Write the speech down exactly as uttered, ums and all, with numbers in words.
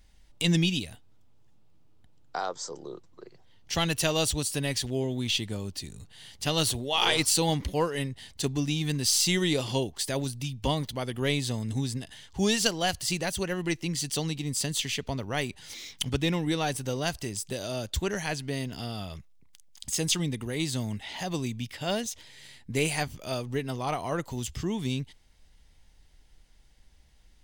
in the media. Absolutely. Trying to tell us what's the next war we should go to. Tell us why it's so important to believe in the Syria hoax that was debunked by the Gray Zone, who's who is a left. See, that's what everybody thinks. It's only getting censorship on the right, but they don't realize that the left is. The uh, Twitter has been uh, censoring the Gray Zone heavily because they have uh, written a lot of articles proving